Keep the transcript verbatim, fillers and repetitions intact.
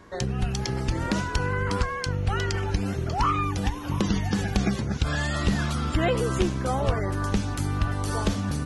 Where is he going?